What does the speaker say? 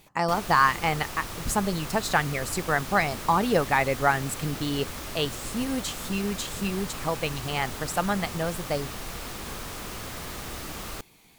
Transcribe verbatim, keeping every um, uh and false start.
I love that. And something you touched on here, super important, audio guided runs can be a huge, huge, huge helping hand for someone that knows that they